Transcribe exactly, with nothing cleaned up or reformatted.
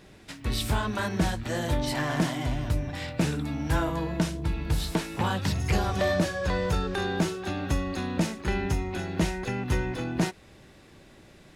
It's from another time. Who knows what's coming?